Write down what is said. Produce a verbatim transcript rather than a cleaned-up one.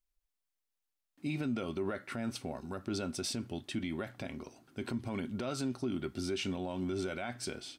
Even though the rect transform represents a simple two D rectangle, the component does include a position along the z-axis,